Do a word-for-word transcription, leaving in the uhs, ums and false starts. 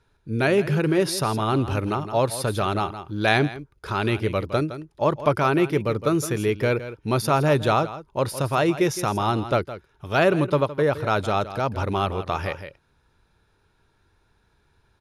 نئے گھر میں سامان بھرنا اور سجانا لیمپ، کھانے کے برتن اور پکانے کے برتن سے لے کر مصالحہ جات اور صفائی کے سامان تک غیر متوقع اخراجات کا بھرمار ہوتا ہے۔